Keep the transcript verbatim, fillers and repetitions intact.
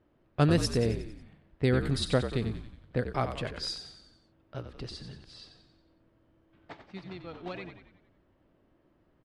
On this day, they were constructing their objects of dissonance. Excuse me, but what in...